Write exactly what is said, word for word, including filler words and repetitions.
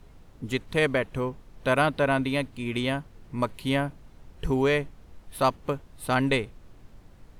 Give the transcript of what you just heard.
ਜਿੱਥੇ ਬੈਠੋ ਤਰ੍ਹਾਂ ਤਰ੍ਹਾਂ ਦੀਆਂ ਕੀੜੀਆਂ, ਮੱਖੀਆਂ, ਠੂਏ, ਸੱਪ, ਸਾਂਢੇ.